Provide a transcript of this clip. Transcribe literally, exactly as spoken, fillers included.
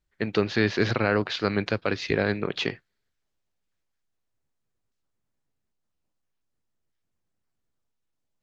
Entonces es raro que solamente apareciera de noche.